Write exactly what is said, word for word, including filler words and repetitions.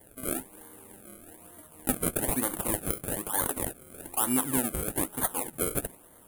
I'm not going to